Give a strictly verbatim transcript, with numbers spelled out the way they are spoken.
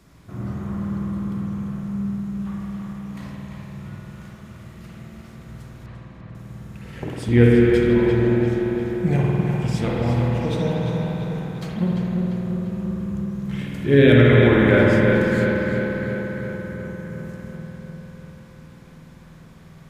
Свет. No. It's not on. What's that? Yeah, yeah, I'm not gonna bore you guys.